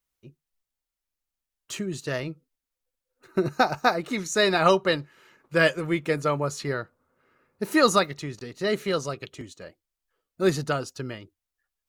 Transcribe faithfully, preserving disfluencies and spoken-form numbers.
Tuesday. I keep saying that, hoping that the weekend's almost here. It feels like a Tuesday. Today feels like a Tuesday. At least it does to me.